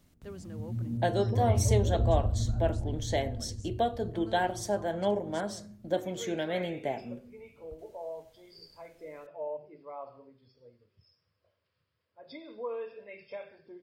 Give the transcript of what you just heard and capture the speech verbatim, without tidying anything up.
Adopta els seus acords per consens i pot dotar-se de normes de funcionament intern. Jesus' words in these chapters do